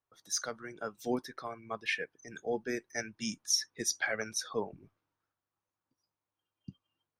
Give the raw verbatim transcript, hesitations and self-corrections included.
of discovering a Vorticon mothership in orbit and beats his parents home.